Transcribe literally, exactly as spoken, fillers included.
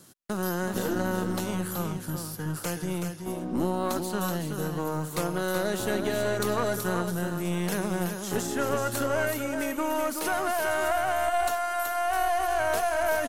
دلم میخواد خسته خدیم معتایده بافمش اگر بازم ببینم چشاتو ای میبوسمش